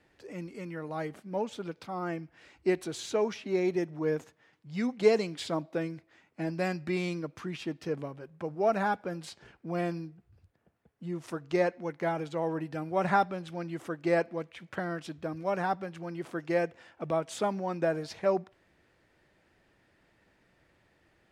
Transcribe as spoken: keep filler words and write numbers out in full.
in, in your life, most of the time it's associated with you getting something and then being appreciative of it. But what happens when you forget what God has already done? What happens when you forget what your parents have done? What happens when you forget about someone that has helped